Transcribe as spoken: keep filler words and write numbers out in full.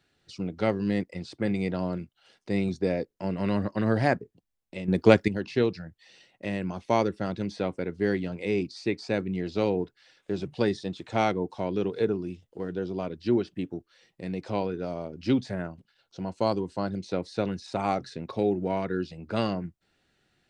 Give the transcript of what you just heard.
from the government and spending it on things that on on on her habit and neglecting her children. And my father found himself at a very young age, six, seven years old. There's a place in Chicago called Little Italy where there's a lot of Jewish people, and they call it uh, Jewtown. So my father would find himself selling socks and cold waters and gum